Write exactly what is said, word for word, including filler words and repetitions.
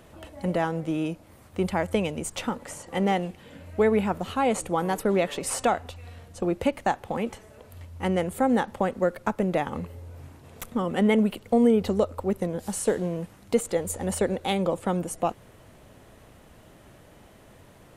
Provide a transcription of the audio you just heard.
and down the, the entire thing in these chunks. And then where we have the highest one, that's where we actually start. So we pick that point, and then from that point work up and down. Um, and then we only need to look within a certain distance and a certain angle from the spot.